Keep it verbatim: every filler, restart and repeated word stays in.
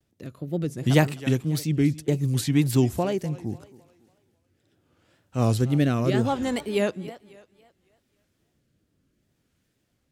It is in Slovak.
Jako vůbec nechápu. Jak, jak, musí být, jak musí být zoufalej ten kluk? A zvedni mi náladu. Já hlavně... Ne, já,